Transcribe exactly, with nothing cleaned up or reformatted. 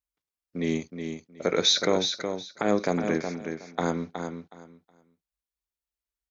ni, ni, yr ysgol ail ganrif am, am, am, am,